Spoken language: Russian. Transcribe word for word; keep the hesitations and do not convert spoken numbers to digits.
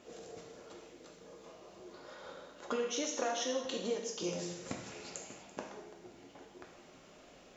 включи страшилки детские